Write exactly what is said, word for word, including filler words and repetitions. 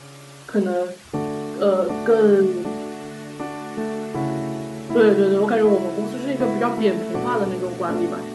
可能呃更对对对，我感觉我们公司是一个比较扁平化的那种管理吧。